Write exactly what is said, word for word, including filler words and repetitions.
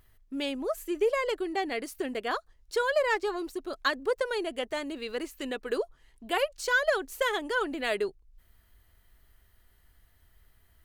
మేము శిథిలాల గుండా నడుస్తుండగా చోళ రాజవంశపు అద్భుతమైన గతాన్ని వివరిస్తున్నప్పుడు గైడ్ చాలా ఉత్సాహంగా ఉండినాడు.